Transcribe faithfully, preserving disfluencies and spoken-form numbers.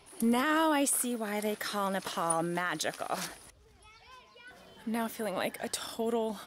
Now I see why they call Nepal magical. I'm now feeling like a total